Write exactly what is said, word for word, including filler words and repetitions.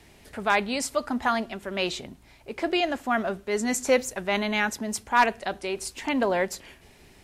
Provide useful, compelling information. It could be in the form of business tips, event announcements, product updates, trend alerts,